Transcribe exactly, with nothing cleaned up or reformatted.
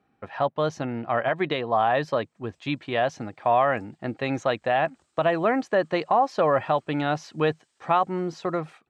help us in our everyday lives, like with G P S in the car and, and things like that. But I learned that they also are helping us with problems sort of